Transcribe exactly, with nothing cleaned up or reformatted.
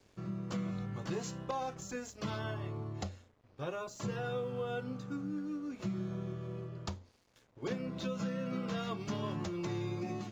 Well, this box is mine, but I'll sell one to you. Winter's in the morning,